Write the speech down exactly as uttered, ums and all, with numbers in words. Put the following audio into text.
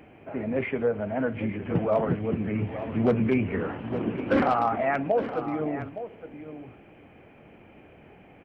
The initiative and energy to do well, or you wouldn't be you wouldn't be here. Uh, and most of you.